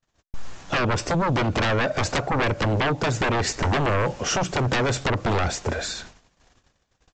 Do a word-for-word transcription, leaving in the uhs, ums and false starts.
El vestíbul d'entrada està cobert amb voltes d'aresta de maó sustentades per pilastres.